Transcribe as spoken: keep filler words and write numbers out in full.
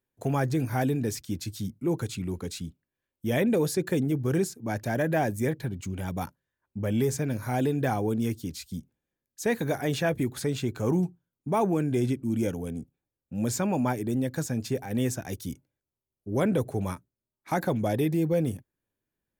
kuma jin halin da suke ciki lokaci-lokaci, yayin da wasu kan yi biris ba tare da ziyartar juna ba, balle sanin halin da wani yake ciki. Sai ka ga an shafe kusan shekaru babu wanda ya ji ɗuriyar wani, musamman ma idan ya kasance a nesa ake, wanda kuma hakan ba daidai ba ne.